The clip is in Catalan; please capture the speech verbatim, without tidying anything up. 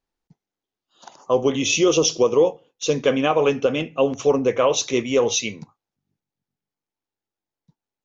El bulliciós esquadró s'encaminava lentament a un forn de calç que hi havia al cim.